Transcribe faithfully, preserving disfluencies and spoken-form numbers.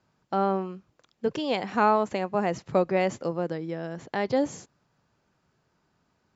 um looking at how Singapore has progressed over the years I just